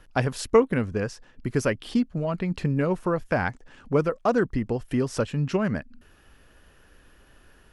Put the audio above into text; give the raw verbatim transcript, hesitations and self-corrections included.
I have spoken of this because I keep wanting to know for a fact whether other people feel such enjoyment.